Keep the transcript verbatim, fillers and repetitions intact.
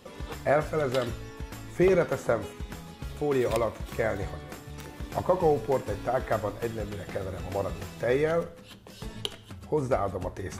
Elfelezem, félreteszem, fólia alatt kelni hagyom. A kakaóport egy tálkában egyneműre keverem a maradék tejjel, hozzáadom a tésztát.